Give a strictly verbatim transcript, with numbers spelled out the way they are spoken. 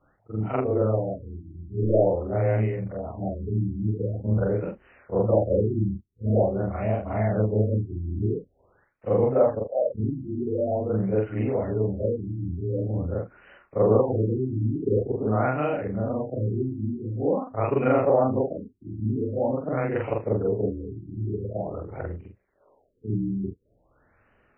الحمد لله لا يعني انت احنا بنجيب ثلاثه وضع طريقي معايا معايا ده في الفيديو فببدا افتح اعمل من فيه وعايزهم ده فبروح باخد معاها ان انا مثلا اسبوع هاخد انا طبعا اسبوع مثلا هاجي احصل الحاجات دي